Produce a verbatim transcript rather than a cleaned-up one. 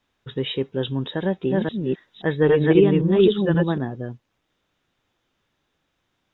Els deixebles montserratins esdevindrien músics d'anomenada.